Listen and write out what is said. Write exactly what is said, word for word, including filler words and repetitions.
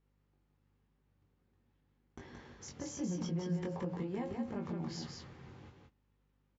Спасибо тебе за такой приятный прогноз.